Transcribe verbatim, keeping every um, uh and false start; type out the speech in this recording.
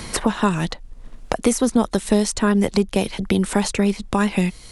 were hard, but this was not the first time that Lydgate had been frustrated by her.